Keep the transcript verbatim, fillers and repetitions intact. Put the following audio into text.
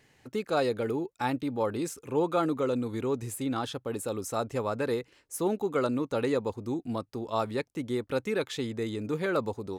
ಪ್ರತಿಕಾಯಗಳು antibodies ರೋಗಾಣುಗಳನ್ನು ವಿರೋಧಿಸಿ ನಾಶಪಡಿಸಲು ಸಾಧ್ಯವಾದರೆ ಸೋಂಕುಗಳನ್ನು ತಡೆಯಬಹುದು ಮತ್ತು ಆ ವ್ಯಕ್ತಿಗೆ ಪ್ರತಿರಕ್ಷೆಯಿದೆ ಎಂದು ಹೇಳಬಹುದು.